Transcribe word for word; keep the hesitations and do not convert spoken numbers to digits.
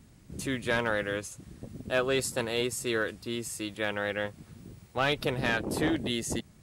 two generators, at least an A C or a D C generator. Mine can have two D C